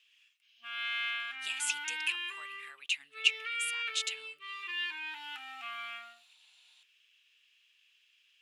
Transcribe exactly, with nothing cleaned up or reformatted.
Yes, he did come courting her, returned Richard in a savage tone.